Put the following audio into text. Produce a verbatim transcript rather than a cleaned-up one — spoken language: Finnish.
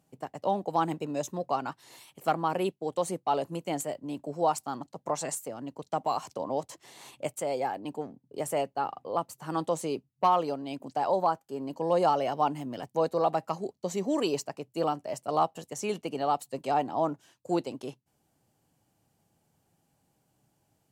että onko vanhempi myös mukana. Että varmaan riippuu tosi paljon, että miten se niin kuin huostaanottoprosessi on niin kuin tapahtunut. Että se, ja, niin kuin, ja se, että lapsethan on tosi paljon niin kuin, tai ovatkin niin kuin lojaalia vanhemmille. Että voi tulla vaikka hu, tosi hurjistakin tilanteista lapset ja siltikin ne lapsetkin aina on kuitenkin